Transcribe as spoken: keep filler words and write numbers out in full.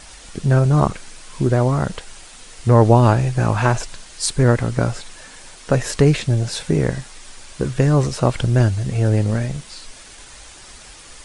but know not who thou art, nor why thou hast, spirit august, thy station in the sphere that veils itself to men in alien rays.